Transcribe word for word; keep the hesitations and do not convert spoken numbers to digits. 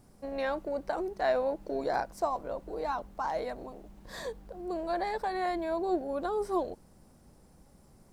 เนี้ยกูตั้งใจว่ากูอยากสอบแล้วกูอยากไปอะมึงแต่มึงก็ได้คะแนนเยอะกว่ากูตั้งสอง